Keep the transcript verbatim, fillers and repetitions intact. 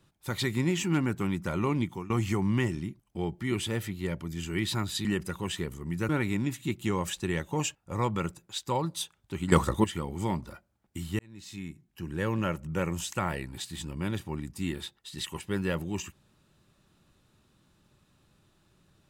Θα ξεκινήσουμε με τον Ιταλό Νικολό Γιομέλη, ο οποίος έφυγε από τη ζωή σαν χίλια επτακόσια εβδομήντα. Γεννήθηκε και ο Αυστριακός Ρόμπερτ Στόλτς το χίλια οκτακόσια ογδόντα. Η γέννηση του Λέοναρντ Μπέρνστάιν στις Ηνωμένες Πολιτείες στις είκοσι πέντε Αυγούστου